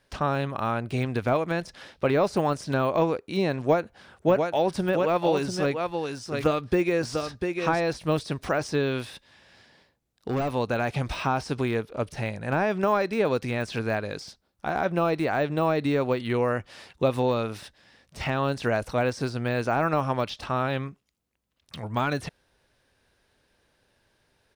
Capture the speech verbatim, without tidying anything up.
time on game development, but he also wants to know, oh, Ian, what what, what ultimate what level ultimate is like level is like the biggest, the biggest, highest, most impressive level that I can possibly ob- obtain? And I have no idea what the answer to that is. I, I have no idea. I have no idea what your level of talent or athleticism is. I don't know how much time or monetary